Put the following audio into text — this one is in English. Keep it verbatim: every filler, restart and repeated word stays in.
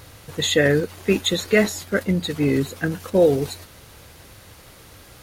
The show features guests for interviews and calls.